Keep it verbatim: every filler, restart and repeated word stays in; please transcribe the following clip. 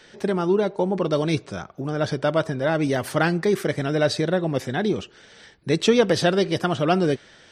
Extremadura como protagonista. Una de las etapas tendrá a Villafranca y Fregenal de la Sierra como escenarios. De hecho, y a pesar de que estamos hablando de